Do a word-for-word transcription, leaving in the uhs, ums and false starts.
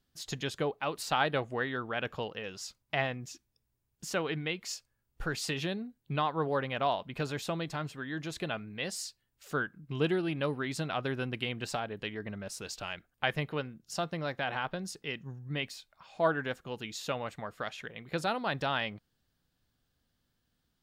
to just go outside of where your reticle is. And so it makes precision not rewarding at all, because there's so many times where you're just going to miss for literally no reason other than the game decided that you're going to miss this time. I think when something like that happens, it makes harder difficulty so much more frustrating, because I don't mind dying.